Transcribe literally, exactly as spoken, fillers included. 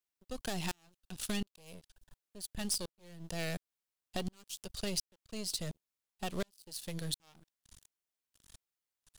The book I have, a friend gave, his pencil here and there, had notched the place that pleased him, had read his fingers on.